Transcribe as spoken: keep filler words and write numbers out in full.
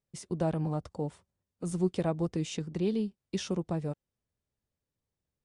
удары молотков, звуки работающих дрелей и шуруповерт.